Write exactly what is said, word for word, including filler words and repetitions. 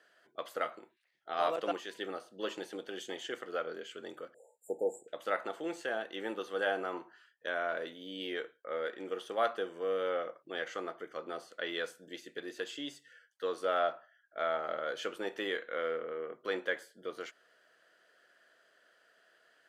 абстрактну. А Але в тому так... числі в нас блочно-симетричний шифр, зараз я швиденько. Це теж абстрактна функція, і він дозволяє нам е, її е, інверсувати в, ну, якщо, наприклад, у нас ей і ес двісті п'ятдесят шість, то за, е, щоб знайти е, plain text до